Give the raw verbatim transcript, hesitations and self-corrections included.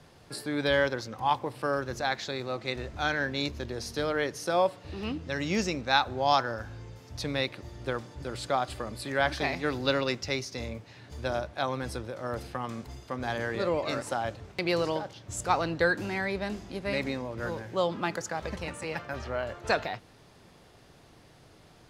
Through there, there's an aquifer that's actually located underneath the distillery itself. Mm-hmm. They're using that water to make their, their scotch from. So you're actually, okay. you're literally tasting the elements of the earth from, from that area Literal inside. Earth. Maybe a little scotch. Scotland dirt in there even, you think? Maybe a little dirt a little, in there. Little microscopic, can't see it. That's right. It's okay.